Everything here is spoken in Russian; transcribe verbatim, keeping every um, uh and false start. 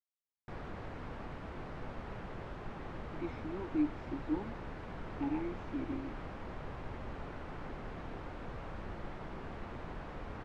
Вишневый сезон, вторая серия.